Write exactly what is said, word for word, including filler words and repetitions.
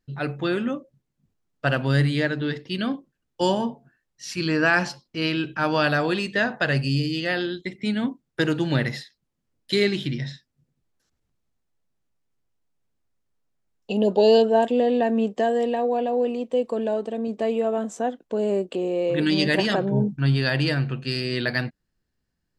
al pueblo para poder llegar a tu destino, o si le das el agua a la abuelita para que ella llegue al destino, pero tú mueres. ¿Qué elegirías? Y no puedo darle la mitad del agua a la abuelita y con la otra mitad yo avanzar, pues Porque que no mientras llegarían, pues, camino. no llegarían, porque la cantidad